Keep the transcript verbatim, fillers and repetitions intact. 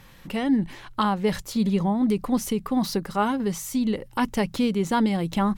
a averti l'Iran des conséquences graves s'il attaquait des Américains